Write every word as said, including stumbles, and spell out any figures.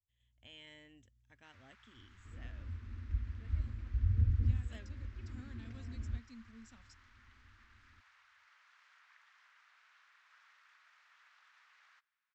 and I got lucky. So yeah, that so, took a turn. I wasn't expecting police officers.